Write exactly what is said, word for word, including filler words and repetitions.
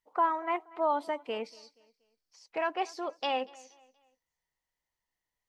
busca una esposa que es, creo que es su ex,